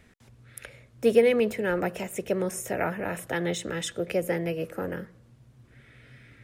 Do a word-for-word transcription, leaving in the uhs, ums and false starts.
دیگه نمیتونم با کسی که مستراح رفتنش مشکوک زندگی کنم.